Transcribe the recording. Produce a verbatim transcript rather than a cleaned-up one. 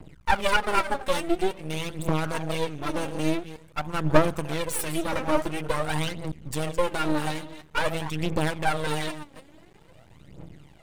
अब यहाँ पर आपको candidate name, father name, mother name, अपना बर्थ डेट, सही वाला बर्थ डेट डालना है, जेंडर डालना है, आइडेंटिटी टाइप डालना है,